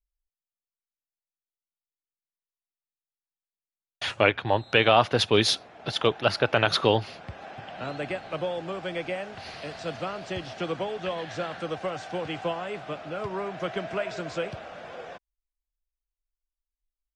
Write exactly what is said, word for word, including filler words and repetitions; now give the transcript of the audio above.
Right, come on, big half this, boys. Let's go, let's get the next goal. And they get the ball moving again. It's advantage to the Bulldogs after the first forty-five, but no room for complacency.